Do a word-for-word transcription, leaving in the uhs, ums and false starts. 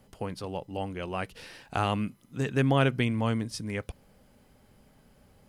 points a lot longer. Like um, th- there might have been moments in the